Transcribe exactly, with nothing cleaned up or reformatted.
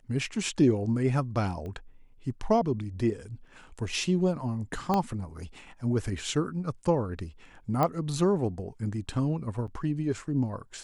Mister Steele may have bowed. He probably did, for she went on confidently and with a certain authority not observable in the tone of her previous remarks.